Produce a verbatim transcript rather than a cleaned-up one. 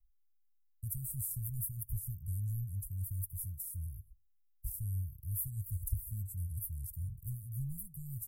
It's also seventy-five percent dungeon and twenty-five percent sewer. So I feel like that's a huge negative for this game. Uh, you never go outside.